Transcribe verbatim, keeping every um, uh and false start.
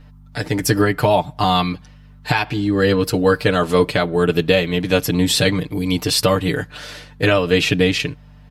I think it's a great call. Um, happy you were able to work in our vocab word of the day. Maybe that's a new segment we need to start here at Elevation Nation.